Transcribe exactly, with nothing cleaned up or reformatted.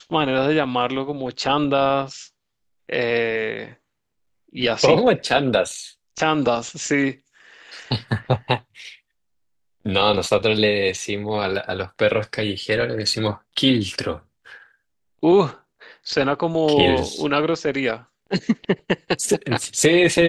maneras de llamarlo como chandas eh, y así. ¿Cómo chandas? Chandas, sí. No, nosotros le decimos a, la- a los perros callejeros, le decimos quiltro. Uh, suena como Kil. una grosería. Sí, sí, sí,